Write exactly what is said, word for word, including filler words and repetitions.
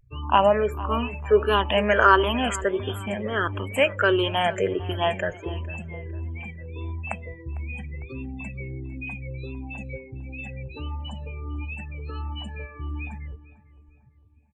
अब हम इसको सूखे आटे में लगा लेंगे। इस तरीके से हमें हाथों से कर लेना है हथेली की सहायता से।